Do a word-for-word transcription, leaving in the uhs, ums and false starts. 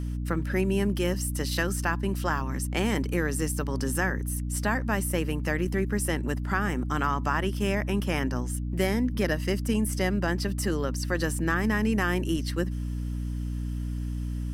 From premium gifts to show-stopping flowers and irresistible desserts, start by saving thirty-three percent with Prime on all body care and candles. Then get a fifteen-stem bunch of tulips for just nine ninety-nine each with